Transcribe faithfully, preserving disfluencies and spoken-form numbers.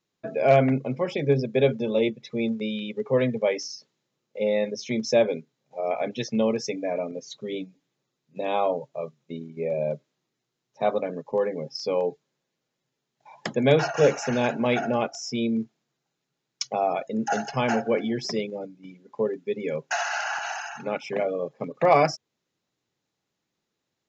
Um, unfortunately, there's a bit of delay between the recording device and the Stream seven. Uh, I'm just noticing that on the screen now of the uh, tablet I'm recording with. So the mouse clicks and that might not seem uh, in, in time with what you're seeing on the recorded video. I'm not sure how it'll come across.